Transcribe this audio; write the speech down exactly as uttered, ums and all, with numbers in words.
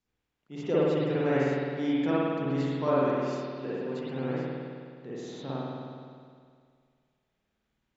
Instead of chicken rice, he come to this spot that is that for chicken rice. That's some